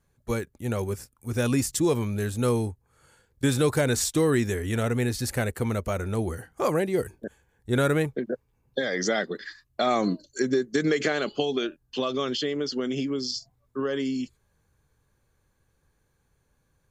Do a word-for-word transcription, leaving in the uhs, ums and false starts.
but you know, with, with at least two of them, there's no there's no kind of story there. You know what I mean? It's just kind of coming up out of nowhere. Oh, Randy Orton. You know what I mean? Yeah, exactly. Um, didn't they kind of pull the plug on Sheamus when he was ready?